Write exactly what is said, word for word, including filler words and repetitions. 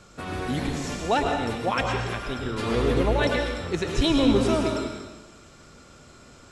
You can select and watch it. I think you're really going to like it. It's at Temu Missouri.